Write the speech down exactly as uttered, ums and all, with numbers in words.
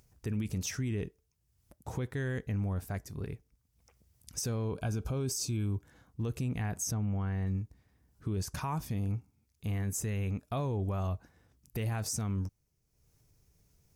then we can treat it quicker and more effectively. So as opposed to looking at someone who is coughing and saying, oh, well, they have some